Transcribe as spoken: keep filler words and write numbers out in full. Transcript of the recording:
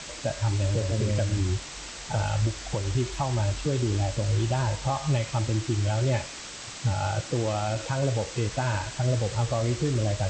จะทำยังไงถึงจะมีบุคคลที่เข้ามาช่วยดูแลตรงนี้ได้เพราะในความเป็นจริงแล้วเนี่ยตัวทั้งระบบ Data ทั้งระบบอัลกอริทึมอะไรต่